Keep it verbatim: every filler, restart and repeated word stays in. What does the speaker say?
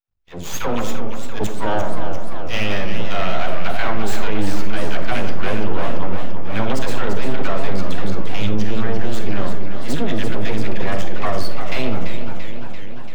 so much so small, and uh, I found this phase, I, I kind of regretted a lot. And then once I started thinking about things in terms of pain generators, you know, these are the different things that can actually cause pain.